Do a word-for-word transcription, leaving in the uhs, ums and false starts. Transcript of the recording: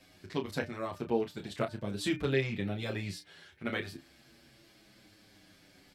the club have taken their eye off the ball to the distracted by the Super League, and Agnelli's trying to make